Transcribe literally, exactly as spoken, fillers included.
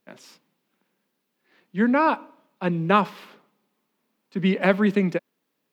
Yes. You're not enough to be everything to